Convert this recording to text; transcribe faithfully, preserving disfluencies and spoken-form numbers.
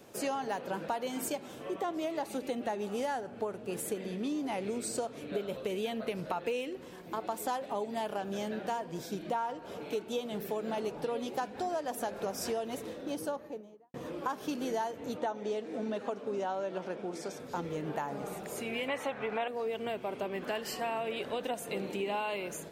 La transparencia y también la sustentabilidad, porque se elimina el uso del expediente en papel a pasar a una herramienta digital que tiene en forma electrónica todas las actuaciones y eso genera agilidad y también un mejor cuidado de los recursos ambientales. Si bien es el primer gobierno departamental, ya hay otras entidades